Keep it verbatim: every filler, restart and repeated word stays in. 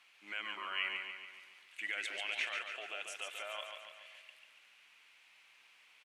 membrane. If you guys want to try to pull that stuff out,